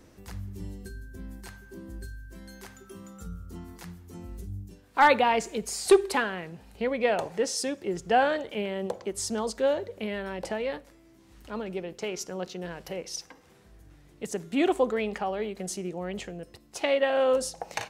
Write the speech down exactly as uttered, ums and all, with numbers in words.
All right, guys, it's soup time. Here we go. This soup is done and it smells good. And I tell you, I'm gonna give it a taste and let you know how it tastes. It's a beautiful green color. You can see the orange from the potatoes.